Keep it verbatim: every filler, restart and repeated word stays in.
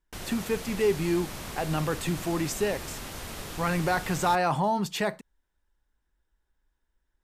two fifty debut at number two forty-six. Running back Keziah Holmes checked